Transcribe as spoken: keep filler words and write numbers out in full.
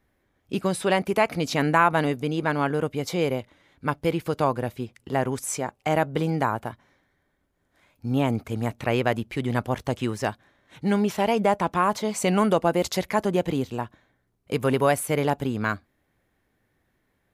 I consulenti tecnici andavano e venivano a loro piacere, ma per i fotografi la Russia era blindata. Niente mi attraeva di più di una porta chiusa. Non mi sarei data pace se non dopo aver cercato di aprirla. E volevo essere la prima.